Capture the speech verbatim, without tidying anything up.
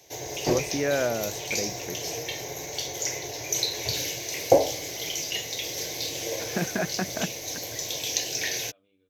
Tú hacías breakers.